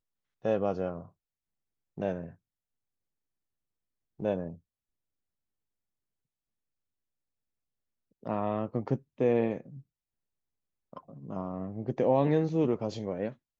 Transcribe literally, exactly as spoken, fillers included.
네, 맞아요. 네네. 네네. 아, 그럼 그때, 아, 그럼 그때 어학연수를 가신 거예요?